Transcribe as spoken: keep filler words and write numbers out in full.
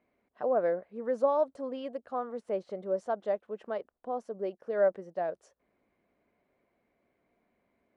However, he resolved to lead the conversation to a subject which might possibly clear up his doubts.